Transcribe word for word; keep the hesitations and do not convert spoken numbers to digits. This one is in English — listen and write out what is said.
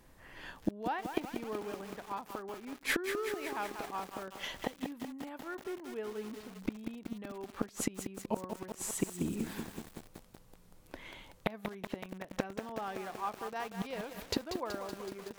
What if you were willing to offer what you truly have to offer that you've never been willing to be, know, perceive, or receive? Everything that doesn't allow you to offer that gift to the world will you